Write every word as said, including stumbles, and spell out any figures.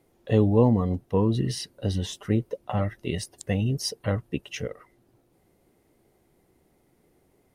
A woman poses as a street artist paints her picture.